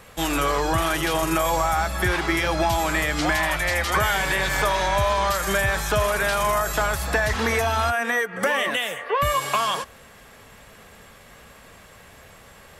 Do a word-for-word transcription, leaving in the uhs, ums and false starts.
On the run, you don't know how I feel to be a wanted man. Grinding so hard, man, so damn hard, trying to stack me a hundred bands.